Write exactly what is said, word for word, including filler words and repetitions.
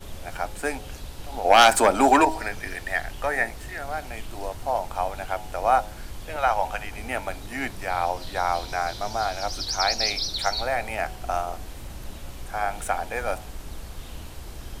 นะครับซึ่งต้องบอกว่าส่วนลูกๆคนอื่นๆเนี่ยก็ยังเชื่อว่าในตัวพ่อของเขานะครับแต่ว่าเรื่องราวของคดีนี้เนี่ยมันยืดยาวยาวนานมากๆนะครับสุดท้ายในครั้งแรกเนี่ยทางศาลได้